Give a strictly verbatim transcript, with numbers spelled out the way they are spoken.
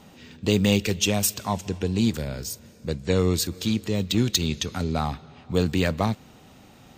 They make a jest of the believers, but those who keep their duty to Allah will be above